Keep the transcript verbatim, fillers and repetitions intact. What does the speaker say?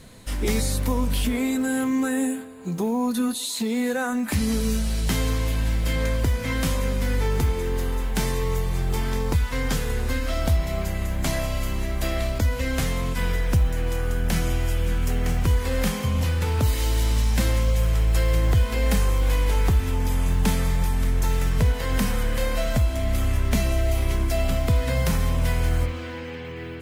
І спокійними будуть всі ранки.